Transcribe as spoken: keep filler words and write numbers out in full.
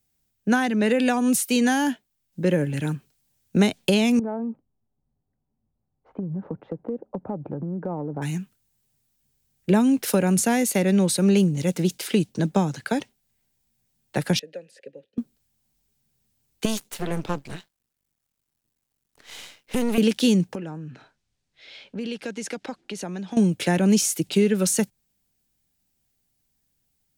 Nærmere land, Stine, brøler han. Med en gang. Stine fortsetter å padle den gale veien. Langt foran seg ser hun noe som ligner et hvitt flytende badekar. Det er kanskje danskebåten. Dit vil hun padle. Hun vil ikke inn på land. Vil ikke at de skal pakke sammen håndklær og nistekurv og sette